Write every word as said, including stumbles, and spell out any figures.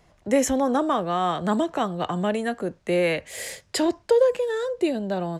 でその生が生感があまりなくって、ちょっとだけなんて言うんだろ